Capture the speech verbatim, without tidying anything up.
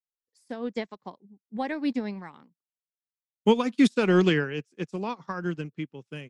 So difficult. What are we doing wrong? Well, like you said earlier, it's it's a lot harder than people think.